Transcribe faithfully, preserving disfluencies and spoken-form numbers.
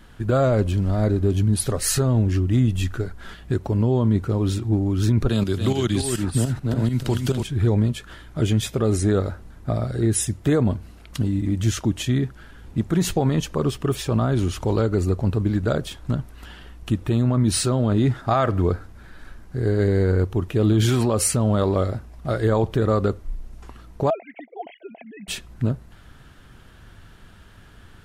na área da administração jurídica, econômica, os, os empreendedores, empreendedores né? Né? É importante realmente a gente trazer a, a esse tema e discutir, e principalmente para os profissionais, os colegas da contabilidade, né? Que tem uma missão aí árdua, é, porque a legislação ela é alterada quase que constantemente, né?